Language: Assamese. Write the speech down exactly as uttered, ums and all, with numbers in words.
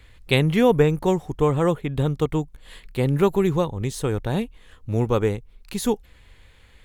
কেন্দ্ৰীয় বেংকৰ সুতৰ হাৰৰ সিদ্ধান্তটোক কেন্দ্ৰ কৰি হোৱা অনিশ্চয়তাই মোৰ বাবে কিছু